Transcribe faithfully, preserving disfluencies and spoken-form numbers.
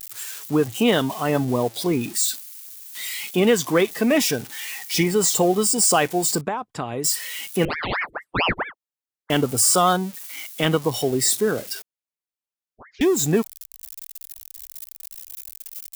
With him I am well pleased. In his Great Commission, Jesus told his disciples to baptize in the name and of the Son and of the Holy Spirit. Jews knew